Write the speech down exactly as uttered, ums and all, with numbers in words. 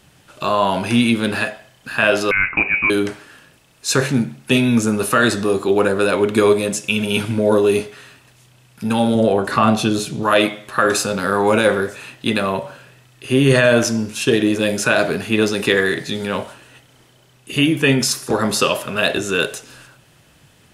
Um, he even ha has a certain things in the first book or whatever that would go against any morally normal or conscious right person or whatever. You know, he has some shady things happen. He doesn't care. You know, he thinks for himself, and that is it.